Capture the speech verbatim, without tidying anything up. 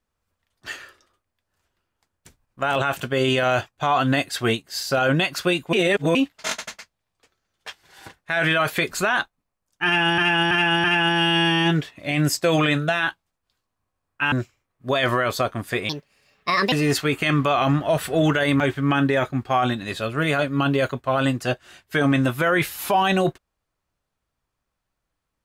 That'll have to be uh, part of next week's. So next week here will be how did I fix that, and installing that, and whatever else I can fit in. I'm busy this weekend, but I'm off all day. I'm hoping Monday I can pile into this. I was really hoping Monday I could pile into filming the very final